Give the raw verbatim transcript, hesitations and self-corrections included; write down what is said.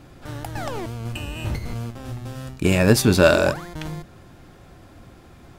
Yeah, this was a...